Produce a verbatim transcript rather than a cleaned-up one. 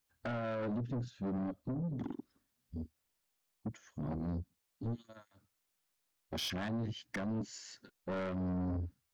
Äh, Lieblingsfilme? Hm, gute Frage. Hm, wahrscheinlich ganz ähm,